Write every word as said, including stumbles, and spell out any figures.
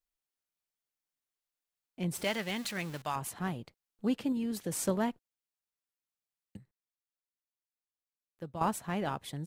Instead of entering the boss height, we can use the select. The boss height options